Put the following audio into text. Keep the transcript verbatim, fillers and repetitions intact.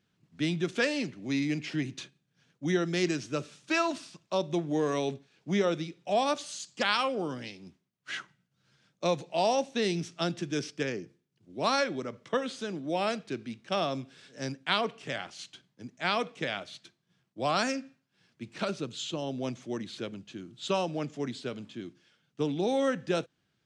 Being defamed, we entreat. We are made as the filth of the world. We are the offscouring of all things unto this day. Why would a person want to become an outcast? An outcast. Why? Because of Psalm one forty-seven two. Psalm one forty-seven two. The Lord doth